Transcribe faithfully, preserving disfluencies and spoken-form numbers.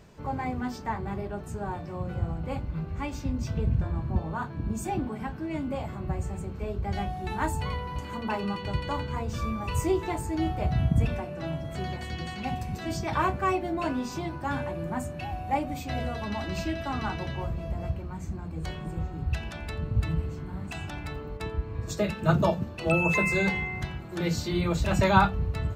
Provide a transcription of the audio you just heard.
行いましたナレロツアー同様で配信チケットの方はにせんごひゃくえんで販売させていただきます。販売元と配信はツイキャスにて、前回と同じツイキャスですね。そしてアーカイブもにしゅうかんあります。ライブ終了後もにしゅうかんはご購入いただけますので、ぜひぜひお願いします。そしてなんともう一つ嬉しいお知らせが